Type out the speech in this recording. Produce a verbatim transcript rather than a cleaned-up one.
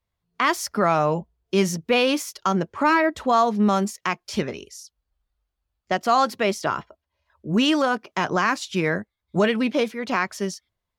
Escrow is based on the prior twelve months activities. That's all it's based off of. We look at last year. What did we pay for your taxes?